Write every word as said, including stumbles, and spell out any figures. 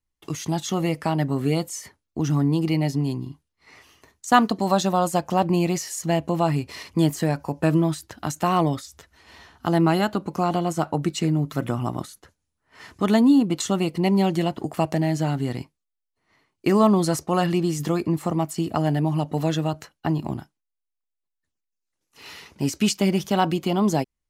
už na člověka nebo věc už ho nikdy nezmění. Sám to považoval za kladný rys své povahy, něco jako pevnost a stálost, ale Maja to pokládala za obyčejnou tvrdohlavost. Podle ní by člověk neměl dělat ukvapené závěry. Ilonu za spolehlivý zdroj informací ale nemohla považovat ani ona. Nejspíš tehdy chtěla být jenom za